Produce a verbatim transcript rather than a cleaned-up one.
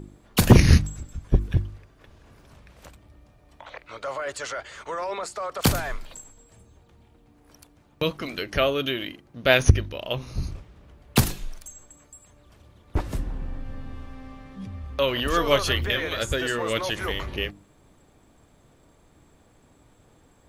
Ну давайте же, we're almost out of time. Welcome to Call of Duty basketball. Oh, you were watching him? I thought you were watching me in game.